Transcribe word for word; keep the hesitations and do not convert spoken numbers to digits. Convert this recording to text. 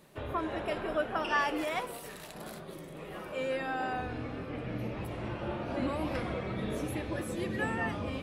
Prendre quelques records à Agnès et euh, demande si c'est possible. Et